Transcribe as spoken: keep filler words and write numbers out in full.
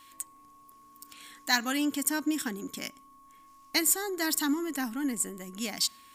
درباره این کتاب می‌خوانیم که انسان در تمام دوران زندگیش